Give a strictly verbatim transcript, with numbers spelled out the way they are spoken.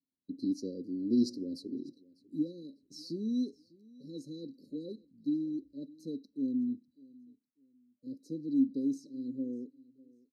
pizza at least once a week. Yeah, she has had quite the uptick in activity based on her